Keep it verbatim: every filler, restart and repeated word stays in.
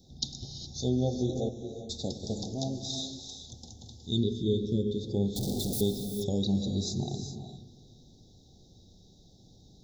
So you have the uh, type of commands, and if your character goes to big, horizontal is nine.